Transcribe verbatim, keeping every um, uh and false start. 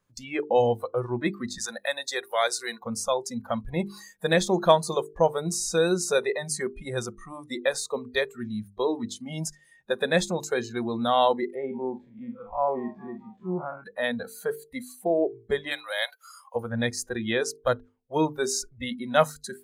D of Rubik, which is an energy advisory and consulting company. The National Council of Provinces, uh, the N C O P, has approved the Eskom Debt Relief Bill, which means that the National Treasury will now be able to give our utility two hundred fifty-four billion rand over the next three years. But will this be enough to